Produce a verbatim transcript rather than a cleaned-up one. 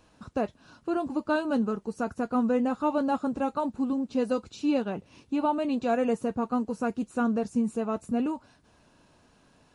որոնք վկայում են, որ կուսակցական վերնախավը նախընտրական փուլում չեզոք չի եղել եւ ամեն ինչ արել է սեփական կուսակից Սանդերսին սեւացնելու